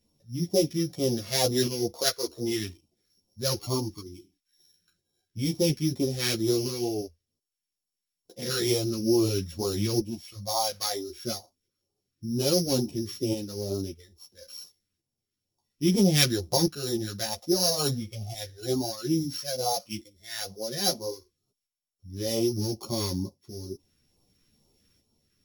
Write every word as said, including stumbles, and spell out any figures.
You think you can have your little prepper community. They'll come for you. You think you can have your little area in the woods where you'll just survive by yourself. No one can stand alone against this. You can have your bunker in your backyard. You can have your M R E set up. You can have whatever. They will come for